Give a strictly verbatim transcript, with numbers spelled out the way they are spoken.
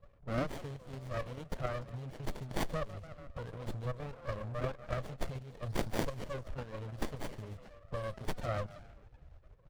Last species at any time an interesting study, but it was never at a more agitated and sensational period of its history than at this time.